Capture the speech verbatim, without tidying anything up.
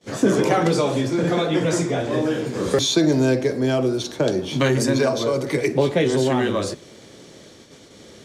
The camera's on you, so come on, you press again. Singing there, get me out of this cage. But he's, he's outside the cage. Well, the cage is all right.